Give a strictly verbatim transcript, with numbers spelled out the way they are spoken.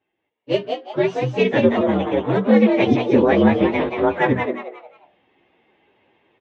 これ知ってるかどうかわかんないけど、このプロジェクトについてお会いしましたね。わかるかな。